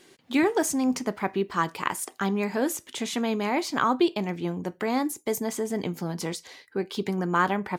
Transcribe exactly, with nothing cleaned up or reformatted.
You're listening to the Preppy Podcast. I'm your host, Patricia May Marish, and I'll be interviewing the brands, businesses, and influencers who are keeping the modern preppy